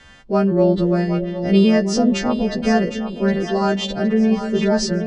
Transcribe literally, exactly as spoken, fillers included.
One rolled away, and he had some trouble to get it, for it had lodged underneath the dresser.